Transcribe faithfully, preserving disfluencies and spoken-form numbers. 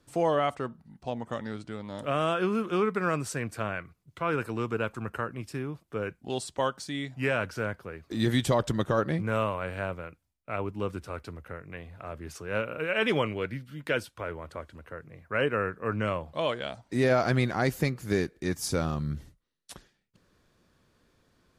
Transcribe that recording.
Before or after Paul McCartney was doing that? Uh, it would, it would have been around the same time. Probably like a little bit after McCartney too, but... A little Sparksy? Yeah, exactly. Have you talked to McCartney? No, I haven't. I would love to talk to McCartney, obviously. Uh, anyone would. You, you guys probably want to talk to McCartney, right? Or or no? Oh, yeah. Yeah, I mean, I think that it's... um,